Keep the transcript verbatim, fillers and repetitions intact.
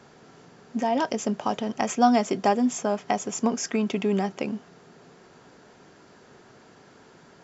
dialogue is important as long as it doesn't serve as a smokescreen to do nothing